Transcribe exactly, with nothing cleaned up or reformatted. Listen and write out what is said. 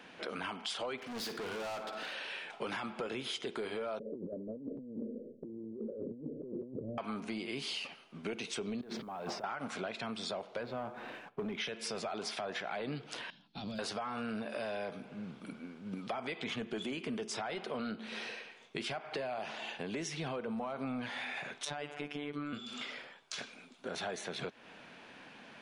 und haben Zeugnisse gehört und haben Berichte gehört über Menschen, die haben wie ich, würde ich zumindest mal sagen, vielleicht haben sie es auch besser und ich schätze das alles falsch ein, aber es waren, äh, war wirklich eine bewegende Zeit und ich habe der Lizzie heute Morgen Zeit gegeben, das heißt, das hört